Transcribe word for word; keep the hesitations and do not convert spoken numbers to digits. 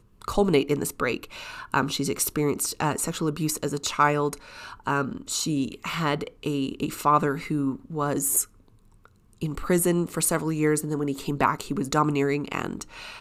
culminate in this break. Um, she's experienced uh, sexual abuse as a child. Um, she had a, a father who was in prison for several years, and then when he came back, he was domineering and